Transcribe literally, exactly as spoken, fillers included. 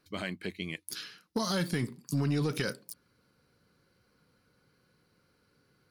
behind picking it? Well, I think when you look at